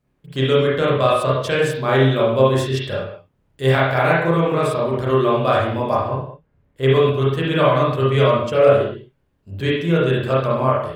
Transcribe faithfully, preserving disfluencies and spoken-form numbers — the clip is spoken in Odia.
କିଲୋମିଟର ବା ସତଚାଳିଶ ମାଇଲ ଲମ୍ବ ବିଶିଷ୍ଟ, ଏହା କାରାକୋରମର ସବୁଠାରୁ ଲମ୍ବା ହିମବାହ ଏବଂ ପୃଥିବୀର ଅଣଧ୍ରୁବୀୟ ଅଞ୍ଚଳରେ ଦ୍ୱିତୀୟ ଦୀର୍ଘତମ ଅଟେ।